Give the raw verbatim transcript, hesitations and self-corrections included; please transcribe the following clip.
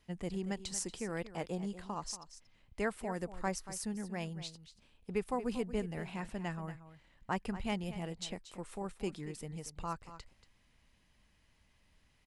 and that he meant to secure it at any cost. Therefore the price was soon arranged, and before we had been there half an hour, my companion had a check for four figures in his pocket.